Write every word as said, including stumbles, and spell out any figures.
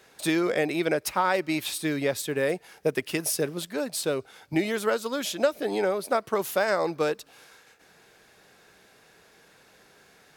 stew and even a Thai beef stew yesterday that the kids said was good. So New Year's resolution, nothing, you know, it's not profound, but